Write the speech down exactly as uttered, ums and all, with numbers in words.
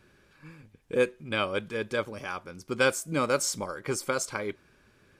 It no, it, it definitely happens. But that's no, that's smart because Fest hype